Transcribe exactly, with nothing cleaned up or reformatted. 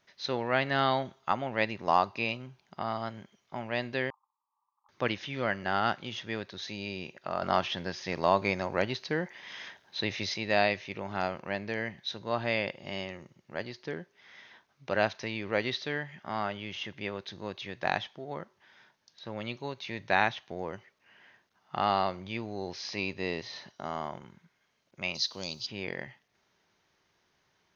So right now I'm already logged in on on Render, but if you are not, you should be able to see uh, an option that say login or register. So if you see that, if you don't have Render, so go ahead and register. But after you register, uh, you should be able to go to your dashboard. So when you go to your dashboard, um, you will see this um, main screen here.